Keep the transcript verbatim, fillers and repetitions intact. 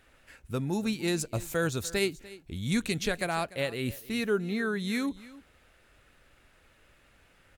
The movie is Affairs of State. You can check it out at a theater near you.